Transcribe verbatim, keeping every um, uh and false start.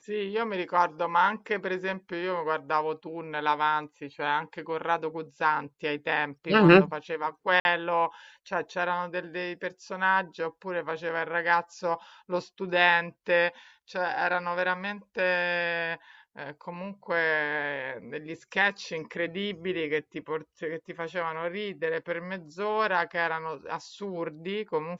Sì, io mi ricordo, ma anche per esempio io guardavo Tunnel Avanzi, cioè anche Corrado Guzzanti ai tempi quando Mhm. faceva quello, cioè c'erano del- dei personaggi oppure faceva il ragazzo, lo studente, cioè erano veramente eh, comunque degli sketch incredibili che ti, port- che ti facevano ridere per mezz'ora, che erano assurdi, comunque